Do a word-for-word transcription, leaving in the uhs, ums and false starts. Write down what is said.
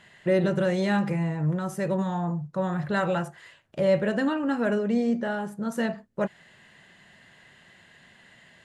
el otro día que no sé cómo, cómo mezclarlas. Eh, pero tengo algunas verduritas, no sé, por